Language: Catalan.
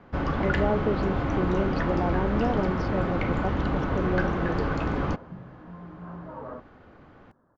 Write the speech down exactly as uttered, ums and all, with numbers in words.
Els altres instruments de la banda van ser retocats posteriorment.